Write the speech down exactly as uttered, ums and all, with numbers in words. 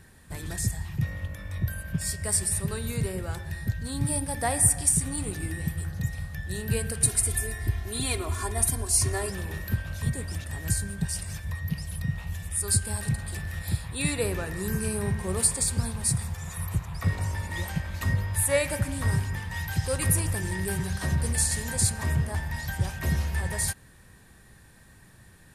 なりました。しかしその幽霊は人間が大好きすぎるゆえに、人間と直接見えも話せもしないのをひどく悲しみました。そしてある時、幽霊は人間を殺してしまいました。いや、正確には取り付いた人間が勝手に死んでしまったが正しい。